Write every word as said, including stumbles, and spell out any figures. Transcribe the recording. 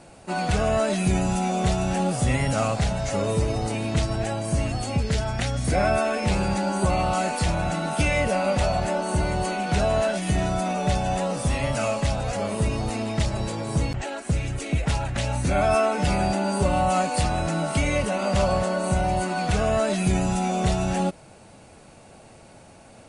You're losing all control. Girl, you ought to get up. You're losing all control. Girl, you ought to get up. You're losing.